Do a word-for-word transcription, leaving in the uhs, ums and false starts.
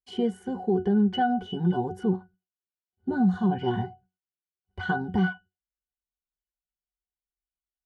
薛司户登张亭楼坐，孟浩然，唐代。